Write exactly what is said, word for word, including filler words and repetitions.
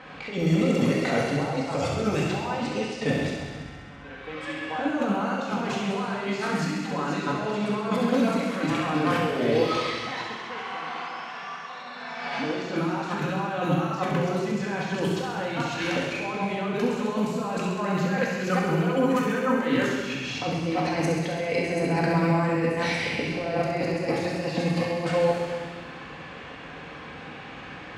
Kriminalität einfach nur durchgestellt. International stage, alongside the French obviously, what kinds of story is in the back of my mind is if what I do is exposition for